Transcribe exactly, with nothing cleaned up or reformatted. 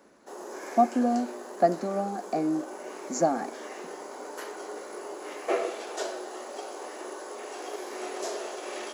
Popular, Pandora and Zai.